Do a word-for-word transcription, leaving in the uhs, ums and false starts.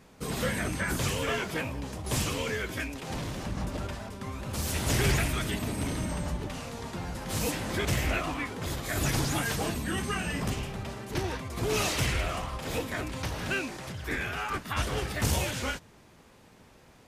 You're ready!